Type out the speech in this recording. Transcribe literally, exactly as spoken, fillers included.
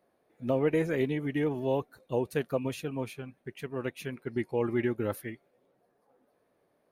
Nowadays, any video work outside commercial motion picture production could be called videography.